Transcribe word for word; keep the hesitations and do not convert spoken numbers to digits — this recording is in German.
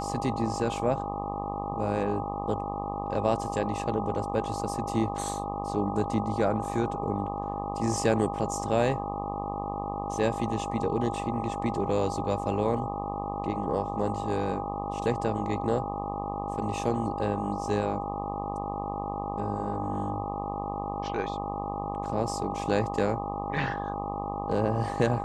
City dieses Jahr schwach, weil man erwartet ja nicht schon immer, dass Manchester City so mit die Liga anführt und dieses Jahr nur Platz drei. Sehr viele Spiele unentschieden gespielt oder sogar verloren gegen auch manche schlechteren Gegner. Finde ich schon ähm, sehr ähm, schlecht. Krass und schlecht, ja. äh, ja.